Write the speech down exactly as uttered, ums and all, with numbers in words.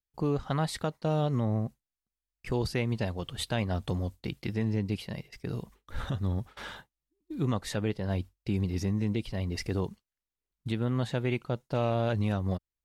僕、話し方の矯正みたいなことをしたいなと思っていて全然できてないですけど、あの、うまく喋れてないっていう意味で全然できないんですけど、自分の喋り方にはもう